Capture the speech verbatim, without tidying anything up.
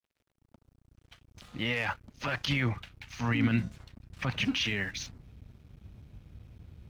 Yeah, fuck you, Freeman. Fuck your cheers.